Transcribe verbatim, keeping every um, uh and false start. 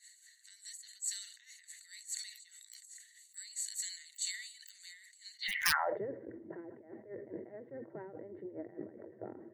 On this episode, I have Grace McJones. Grace is a Nigerian-American technologist, podcaster, and Azure Cloud engineer at Microsoft.